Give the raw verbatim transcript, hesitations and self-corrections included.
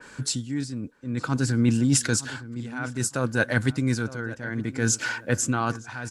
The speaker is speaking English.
to use in, in the context of Middle East, because we have this thought that everything is authoritarian because it's not has